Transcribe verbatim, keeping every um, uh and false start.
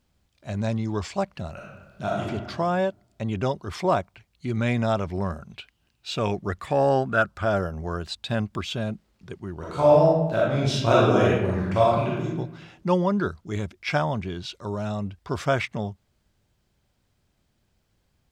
and then you reflect on it. Now, if you try it and you don't reflect, you may not have learned. So recall that pattern where it's ten percent that we recall. That means, by the way, when you're talking to people, no wonder we have challenges around professional